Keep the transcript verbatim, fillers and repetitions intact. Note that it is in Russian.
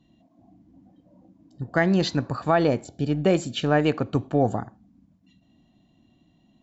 ну конечно похвалять передайте человека тупого